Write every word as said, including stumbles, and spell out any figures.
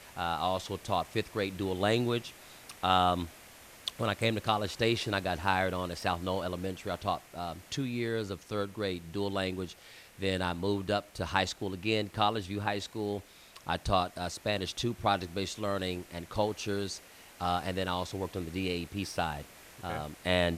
Uh, I also taught fifth grade dual language. Um, when I came to College Station, I got hired on at South Knoll Elementary. I taught um, two years of third grade dual language. Then I moved up to high school again, College View High School. I taught uh, Spanish two, project-based learning, and cultures. Uh, and then I also worked on the D A E P side. Okay. Um, and